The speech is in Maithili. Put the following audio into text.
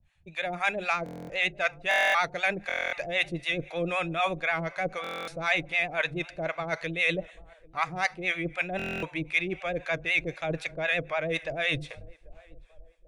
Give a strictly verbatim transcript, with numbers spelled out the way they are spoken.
ग्रहण लागत एहि तथ्यक आकलन करैत अछि जे कोनो नव ग्राहकक व्यवसायकेँ अर्जित करबाक लेल अहाँकेँ विपणन वा बिक्री पर कतेक खर्च करय पड़ैत अछि।